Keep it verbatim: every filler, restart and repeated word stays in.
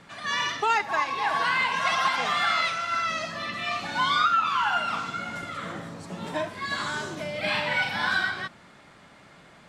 Boy fight.